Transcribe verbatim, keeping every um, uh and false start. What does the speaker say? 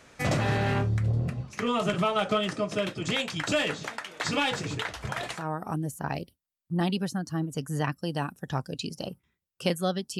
Struna zerwana, koniec koncertu. Dzięki, cześć! Trzymajcie się! Sour on the side. ninety percent of the time, it's exactly that for Taco Tuesday. Kids love it too.